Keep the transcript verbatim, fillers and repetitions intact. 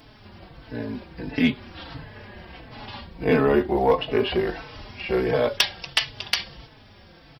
and, and heat. At any rate, we'll watch this here. Show you how